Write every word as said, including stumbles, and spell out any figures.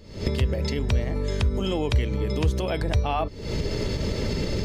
के बैठे हुए हैं उन लोगों के लिए। दोस्तों अगर आप